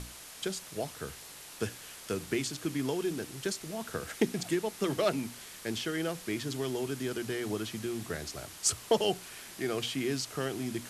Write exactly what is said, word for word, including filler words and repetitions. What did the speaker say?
just walk her. The, the bases could be loaded, and just walk her. Give up the run. And sure enough, bases were loaded the other day. What does she do? Grand slam. So, you know, she is currently the